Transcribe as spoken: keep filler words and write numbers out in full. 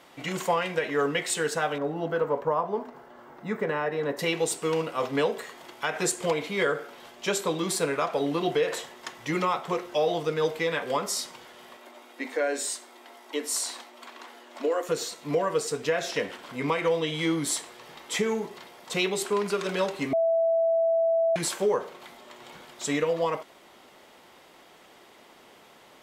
you do find that your mixer is having a little bit of a problem, you can add in a tablespoon of milk at this point here, just to loosen it up a little bit. Do not put all of the milk in at once, because it's more of a, more of a suggestion. You might only use two tablespoons of the milk, you might use four. So you don't want to